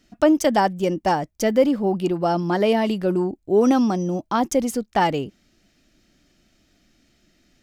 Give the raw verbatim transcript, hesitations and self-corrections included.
ಪ್ರಪಂಚದಾದ್ಯಂತ ಚದರಿಹೋಗಿರುವ ಮಲಯಾಳಿಗಳೂ ಓಣಂಅನ್ನು ಆಚರಿಸುತ್ತಾರೆ.